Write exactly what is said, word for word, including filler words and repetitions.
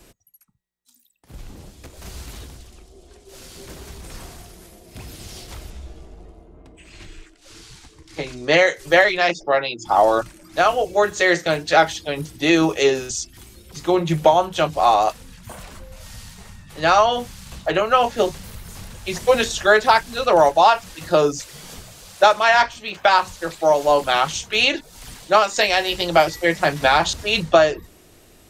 Okay, very, very nice running tower. Now what Ward Zare is going to, actually going to do is he's going to bomb jump up. Now, I don't know if he'll... He's going to skirt attack into the robot because that might actually be faster for a low mash speed. Not saying anything about spare time mash speed, but